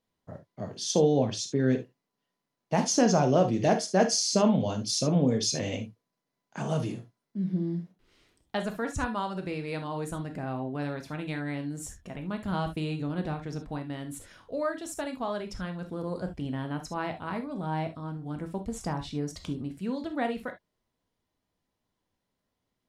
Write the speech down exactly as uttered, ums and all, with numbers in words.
our, our soul, our spirit, that says, I love you. That's, that's someone somewhere saying, I love you. Mm-hmm. As a first-time mom with a baby, I'm always on the go, whether it's running errands, getting my coffee, going to doctor's appointments, or just spending quality time with little Athena. And that's why I rely on Wonderful Pistachios to keep me fueled and ready for